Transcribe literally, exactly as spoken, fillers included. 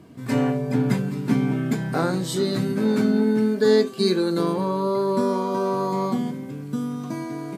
安心できるの